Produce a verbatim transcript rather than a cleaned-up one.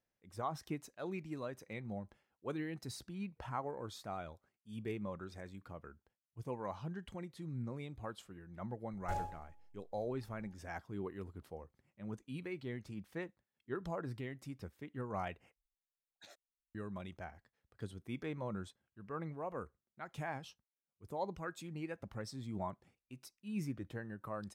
exhaust kits, L E D lights, and more. Whether you're into speed, power, or style, eBay Motors has you covered. With over one hundred twenty-two million parts for your number one ride or die, you'll always find exactly what you're looking for. And with eBay Guaranteed Fit, your part is guaranteed to fit your ride, your money back. Because with eBay Motors, you're burning rubber, not cash. With all the parts you need at the prices you want, it's easy to turn your car into